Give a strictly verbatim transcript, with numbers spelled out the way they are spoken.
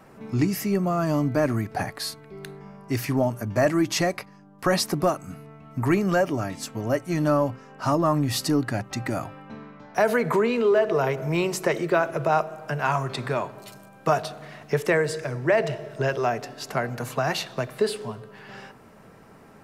Lithium-ion battery packs. If you want a battery check, press the button. Green L E D lights will let you know how long you still got to go. Every green L E D light means that you got about an hour to go. But if there is a red L E D light starting to flash, like this one,